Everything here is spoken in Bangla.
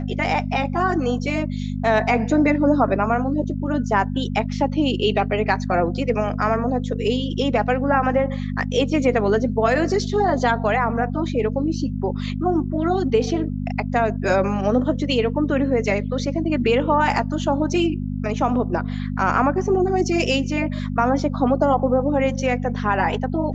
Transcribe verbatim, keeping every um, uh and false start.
এটা একা নিজে একজন বের হলে হবে না, আমার মনে হচ্ছে পুরো জাতি একসাথে এই ব্যাপারে কাজ করা উচিত। এবং আমার মনে হচ্ছে এই এই ব্যাপারগুলো আমাদের এই যে যেটা বললো যে বয়োজ্যেষ্ঠরা যা করে আমরা তো সেরকমই শিখবো, এবং পুরো দেশের একটা মনোভাব যদি এরকম তৈরি হয়ে যায় তো সেখান থেকে বের হওয়া এত সহজেই মানে সম্ভব না। আমার কাছে মনে হয় যে এই যে বাংলাদেশের ক্ষমতার অপব্যবহারের যে একটা ধারা, এটা তো